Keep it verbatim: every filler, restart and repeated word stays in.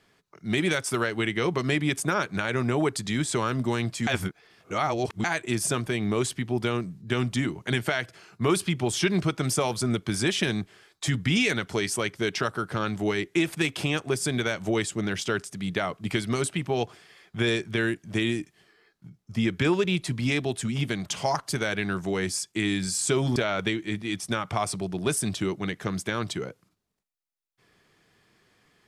maybe that's the right way to go, but maybe it's not. And I don't know what to do. So I'm going to, ah, well, that is something most people don't, don't do. And in fact, most people shouldn't put themselves in the position to be in a place like the trucker convoy if they can't listen to that voice when there starts to be doubt, because most people, the, they're, they, the ability to be able to even talk to that inner voice is so, uh, they, it, it's not possible to listen to it when it comes down to it.